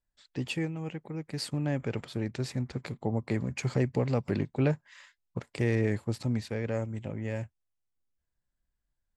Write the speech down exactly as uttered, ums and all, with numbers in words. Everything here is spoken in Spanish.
De hecho, yo no me recuerdo que es una, pero pues ahorita siento que como que hay mucho hype por la película, porque justo mi suegra, mi novia